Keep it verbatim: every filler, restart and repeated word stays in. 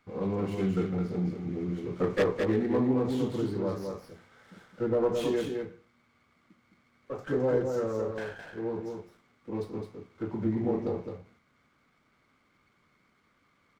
оно очень так на самом деле вышло. Как-то я не могу на что произвиваться. Когда вообще открывается вот, просто, просто как у бегемота.